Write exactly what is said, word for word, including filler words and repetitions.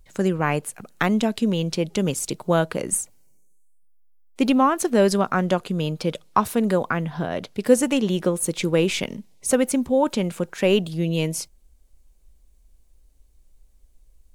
for the rights of undocumented domestic workers. The demands of those who are undocumented often go unheard because of their legal situation, so it's important for trade unions